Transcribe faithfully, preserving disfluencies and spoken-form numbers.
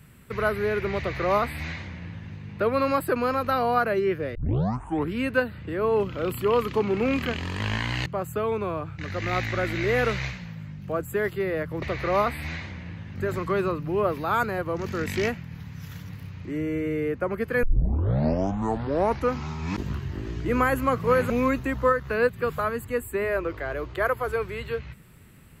Brasileiro do motocross. Estamos numa semana da hora aí, velho. Corrida, eu ansioso como nunca. Participação no, no Campeonato Brasileiro. Pode ser que é motocross. São coisas boas lá, né? Vamos torcer. E estamos aqui treinando minha moto. E mais uma coisa muito importante que eu tava esquecendo, cara. Eu quero fazer um vídeo